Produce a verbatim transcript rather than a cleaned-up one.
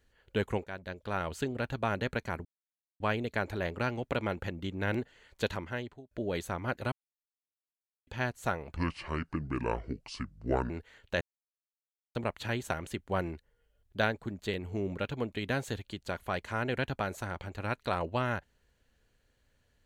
โดยโครงการดังกล่าวซึ่งรัฐบาลได้ประกาศไว้ในการแถลงร่างงบประมาณแผ่นดินนั้นจะทำให้ผู้ป่วยสามารถรับแพทย์สั่งเพื่อใช้เป็นเวลาหกสิบวันแต่สำหรับใช้สามสิบวันด้านคุณเจนฮูมรัฐมนตรีด้านเศรษฐกิจจากฝ่ายค้านในรัฐบาลสหพันธรัฐกล่าวว่า